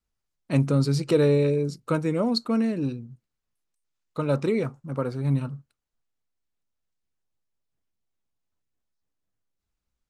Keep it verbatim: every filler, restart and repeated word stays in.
Entonces, si quieres, continuemos con el, con la trivia. Me parece genial.